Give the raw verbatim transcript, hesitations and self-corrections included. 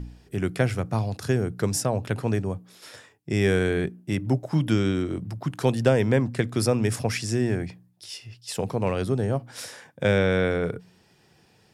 Et le cash ne va pas rentrer euh, comme ça en claquant des doigts. Et, euh, et beaucoup, de, beaucoup de candidats, et même quelques-uns de mes franchisés, euh, qui, qui sont encore dans le réseau d'ailleurs, euh,